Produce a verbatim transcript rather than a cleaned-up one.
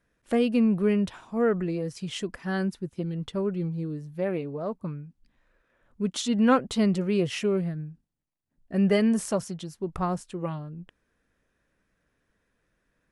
Fagin grinned horribly as he shook hands with him and told him he was very welcome, which did not tend to reassure him. And then the sausages were passed around.